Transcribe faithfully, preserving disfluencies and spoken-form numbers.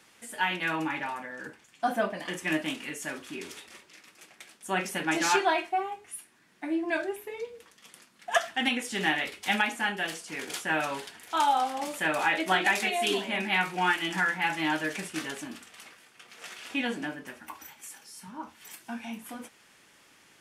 This I know my daughter Let's open that. is going to think is so cute. So like I said, my daughter... Does she like bags? Are you noticing? I think it's genetic. And my son does too. So, oh, so I like I could see him have one and her have the other because he doesn't, he doesn't know the difference. Oh, that's so soft. Okay, so let's...